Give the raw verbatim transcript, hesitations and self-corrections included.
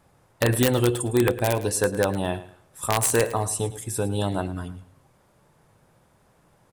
Elles viennent retrouver le père de cette dernière, français ancien prisonnier en Allemagne.